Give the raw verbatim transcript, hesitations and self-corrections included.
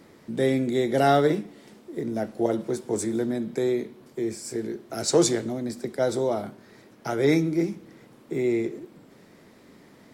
dengue grave, en la cual pues posiblemente eh, se asocia, ¿no? En este caso a, a dengue. Eh,